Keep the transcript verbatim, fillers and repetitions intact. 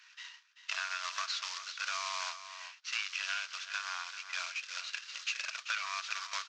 È roba assurda, però sì, in generale Toscana mi piace, devo essere sincero, però sono un po'